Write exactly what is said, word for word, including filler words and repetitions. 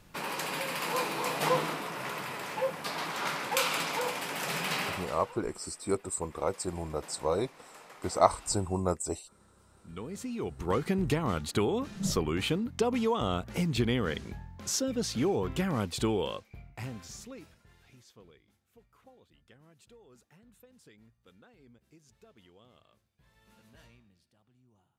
Neapel existierte von dreizehnhundertzwei bis achtzehnhundertsechzig. Noisy or broken garage door? Solution W R Engineering. Service your garage door and sleep peacefully. For quality garage doors and fencing, the name is W R. The name is W R.